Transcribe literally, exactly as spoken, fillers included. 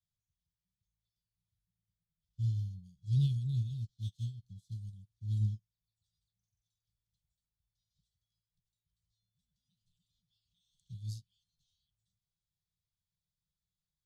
Venez, venez, venez, cliquez, comme ça, venez, venez. Vas-y.